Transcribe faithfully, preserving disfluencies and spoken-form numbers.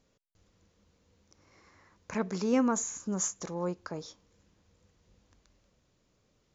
проблема с настройкой